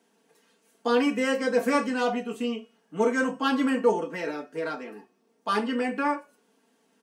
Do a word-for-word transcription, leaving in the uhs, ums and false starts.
पानी दे के ते फिर जनाब जी तुसीं मुर्गे नूं पांच मिनट होर फेरा फेरा देना, पांच मिनट